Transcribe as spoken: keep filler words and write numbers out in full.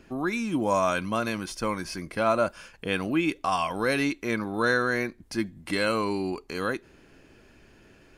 Rewind. My name is Tony Sincata, and we are ready and raring to go. Right?